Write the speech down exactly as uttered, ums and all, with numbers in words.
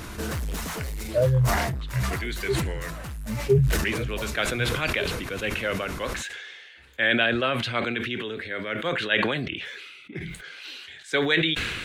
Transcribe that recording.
Produce this for the reasons we'll discuss in this podcast, because I care about books, and I love talking to people who care about books, like Wendy. So Wendy,